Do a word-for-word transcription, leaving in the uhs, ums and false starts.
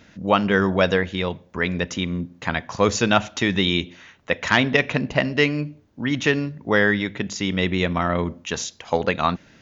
wonder whether he'll bring the team kind of close enough to the the kind of contending region where you could see maybe Amaro just holding on.